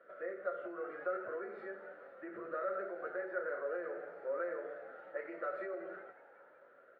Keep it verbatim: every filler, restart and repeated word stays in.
de esta suroriental provincia disfrutarán de competencias de rodeo, goleo, equitación,